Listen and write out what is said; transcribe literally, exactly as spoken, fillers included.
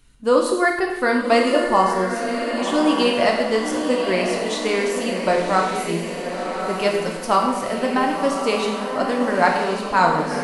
Those who were confirmed by the apostles usually gave evidence of the grace which they received by prophecy, the gift of tongues, and the manifestation of other miraculous powers.